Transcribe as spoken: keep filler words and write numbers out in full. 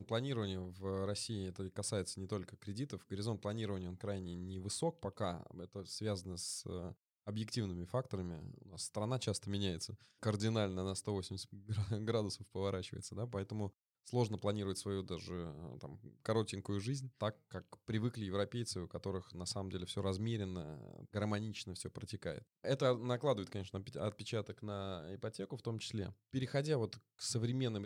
Планирование в России, это касается не только кредитов, горизонт планирования он крайне невысок пока, это связано с объективными факторами. У нас страна часто меняется, кардинально на сто восемьдесят градусов поворачивается, да, поэтому сложно планировать свою даже там коротенькую жизнь так, как привыкли европейцы, у которых на самом деле все размеренно, гармонично все протекает. Это накладывает, конечно, отпечаток на ипотеку в том числе. Переходя вот к современным